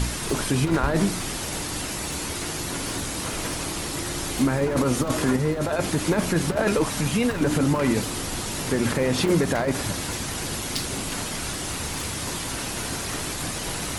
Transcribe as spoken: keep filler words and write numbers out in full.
اكسجين عادي. ما هي بالظبط دي هي بقى بتتنفس بقى الاكسجين اللي في الميه بالخياشيم بتاعتها.